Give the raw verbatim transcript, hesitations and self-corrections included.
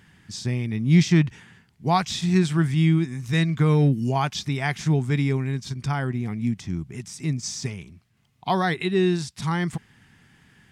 Insane. And you should watch his review, then go watch the actual video in its entirety on YouTube. It's insane. All right, it is time for